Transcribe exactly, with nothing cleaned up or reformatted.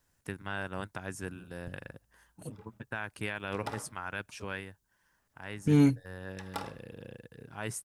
ما لو انت عايز ال- الجروب بتاعك يعلى روح اسمع راب شوية. عايز ال امم. آه، عايز